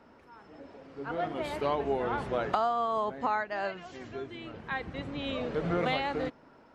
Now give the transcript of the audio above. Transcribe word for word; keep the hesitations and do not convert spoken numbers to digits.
The of Star Wars, like oh, part of building at Disneyland.